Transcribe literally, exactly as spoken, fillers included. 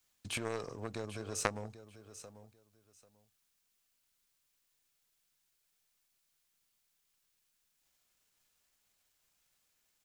Tu as regardé récemment?